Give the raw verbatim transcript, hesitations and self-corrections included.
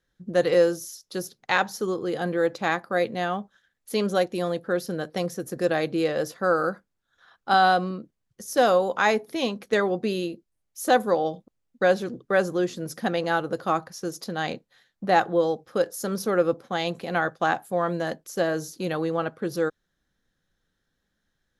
that is just absolutely under attack right now. Seems like the only person that thinks it's a good idea is her. Um, so I think there will be several res resolutions coming out of the caucuses tonight that will put some sort of a plank in our platform that says, you know, we want to preserve